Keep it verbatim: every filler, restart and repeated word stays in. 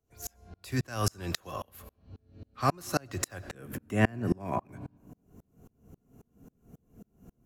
two thousand twelve. Homicide detective Dan Long